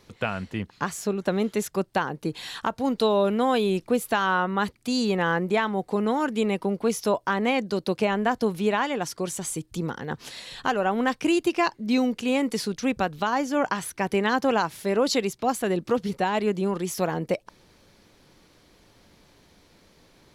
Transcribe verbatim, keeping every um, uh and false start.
Scottanti. Assolutamente scottanti. Appunto noi questa mattina andiamo con ordine con questo aneddoto che è andato virale la scorsa settimana. Allora, una critica di un cliente su TripAdvisor ha scatenato la feroce risposta del proprietario di un ristorante